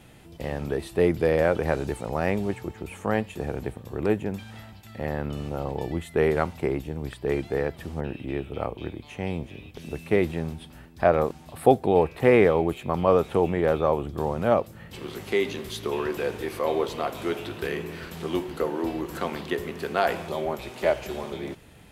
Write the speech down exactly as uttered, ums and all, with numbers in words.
And they stayed there. They had a different language, which was French. They had a different religion. And uh, well, we stayed, I'm Cajun, we stayed there two hundred years without really changing. The Cajuns had a, a folklore tale, which my mother told me as I was growing up. It was a Cajun story that if I was not good today, the loup garou would come and get me tonight. I wanted to capture one of these.